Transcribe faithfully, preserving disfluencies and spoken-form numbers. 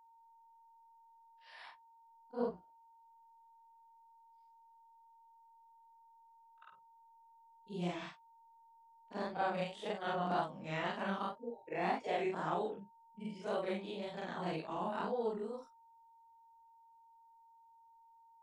Oh, iya. Tanpa mention nama banknya, karena aku udah cari tahu digital banking yang kena layoff, aku dulu